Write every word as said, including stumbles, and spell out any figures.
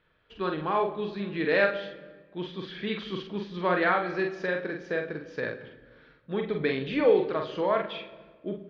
do animal, custos indiretos, custos fixos, custos variáveis, etc, etc, etcétera. Muito bem. De outra sorte, o